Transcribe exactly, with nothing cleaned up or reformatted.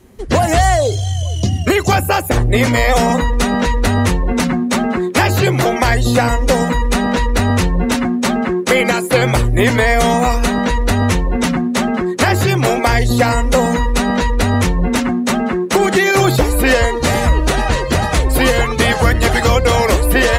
Oye, ni kwa sasa nimeo nashimu maisha ndo minasema nimeoa nashimu maisha ndo kujirusha siendi siendi kwenye vigodoro siendi